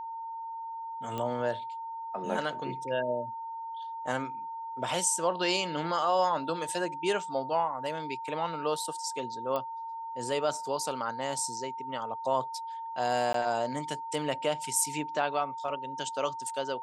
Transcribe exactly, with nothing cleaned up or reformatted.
اللهم بارك. الله لا انا كنت يخليك. يعني بحس برضو ايه ان هم اه عندهم افاده كبيره في موضوع دايما بيتكلموا عنه، اللي هو السوفت سكيلز، اللي هو ازاي بقى تتواصل مع الناس، ازاي تبني علاقات، آه ان انت تملى كافي السي في بتاعك بعد ما تتخرج ان انت اشتركت في كذا